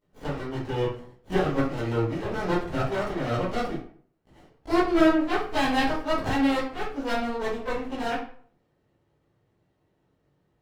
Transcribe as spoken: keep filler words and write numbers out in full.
Unlimited, dia anggap lebih banyak tapi aku nggak tapi. Kemudian karena aku buat aneh, aku juga mau jadi pemikiran.